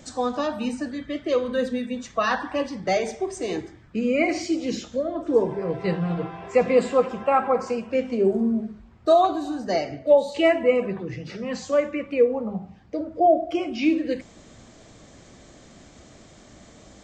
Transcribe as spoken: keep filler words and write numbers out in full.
Desconto à vista do I P T U dois mil e vinte e quatro, que é de dez por cento. E esse desconto, Fernando, se a pessoa quitar, pode ser I P T U. Todos os débitos. Qualquer débito, gente, não é só I P T U, não. Então, qualquer dívida